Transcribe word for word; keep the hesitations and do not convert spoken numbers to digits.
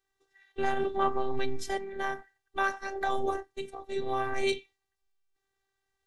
Là lúc mà vợ mình sinh là ba tháng đầu thì có cái hoài